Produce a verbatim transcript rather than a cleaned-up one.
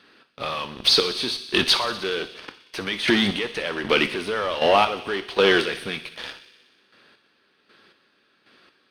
Um, so it's just it's hard to to make sure you can get to everybody because there are a lot of great players, I think.